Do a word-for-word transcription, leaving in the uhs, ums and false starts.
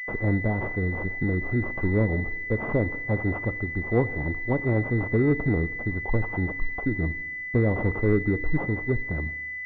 ambassadors made haste to Rome, but sent, as instructed beforehand, what answers they were to make to the questions put to them. They also carried the epistles with them.